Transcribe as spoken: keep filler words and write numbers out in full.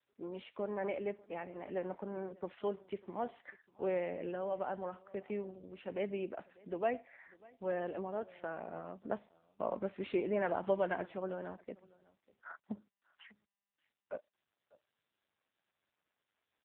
مش كنا نقلب يعني، لان كنا طفولتي في مصر واللي هو بقى مراهقتي وشبابي يبقى في دبي والامارات، فبس بس مش بايدينا بقى، بابا نقل شغله هنا وكده.